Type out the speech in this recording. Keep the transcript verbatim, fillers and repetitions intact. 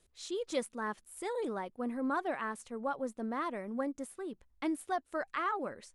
She just laughed silly-like when her mother asked her what was the matter and went to sleep, and slept for hours.